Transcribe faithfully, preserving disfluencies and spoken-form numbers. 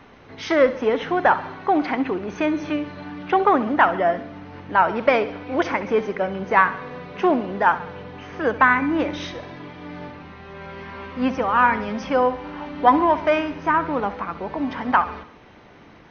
是杰出的共产主义先驱、中共领导人，老一辈无产阶级革命家，著名的四八烈士。一九二二年秋，王若飞加入了法国共产党。